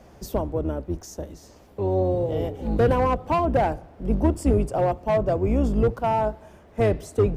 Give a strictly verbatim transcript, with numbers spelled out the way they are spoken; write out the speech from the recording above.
This one but now big size. Oh. Uh, mm. Then our powder, the good thing with our powder, we use local herbs to